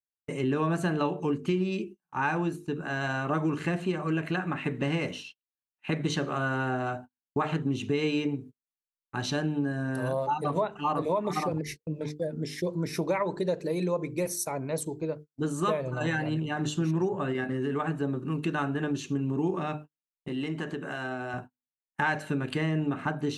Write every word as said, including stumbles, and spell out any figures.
اللي هو مثلًا لو قُلت لي عاوز تبقى رجل خفي، أقول لك لأ ما أحبهاش، ما أحبش أبقى واحد مش باين عشان اه اللي أعرف هو اللي أعرف هو مش أعرف مش مش مش مش شجاع وكده، تلاقيه اللي هو بيتجسس على الناس وكده. بالضبط، فعلا اه يعني يعني يعني مش من مش المروءة، يعني الواحد زي ما بنقول كده عندنا مش من المروءة اللي أنت تبقى قاعد في مكان ما حدش